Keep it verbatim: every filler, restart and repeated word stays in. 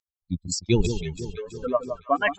skill issues.